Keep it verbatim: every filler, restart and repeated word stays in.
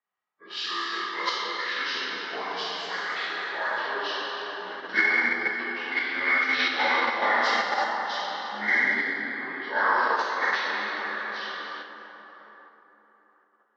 certain investigations of importance to financial advisors, dealing with depleted energy supply of clients and markets, mainly the desire for financial independence.